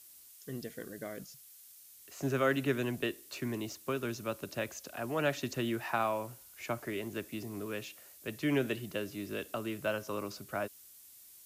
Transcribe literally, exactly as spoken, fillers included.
in different regards. Since I've already given a bit too many spoilers about the text, I won't actually tell you how Shokri ends up using the wish, but do know that he does use it. I'll leave that as a little surprise.